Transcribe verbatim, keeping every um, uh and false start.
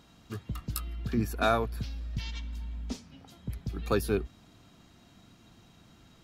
piece out, replace it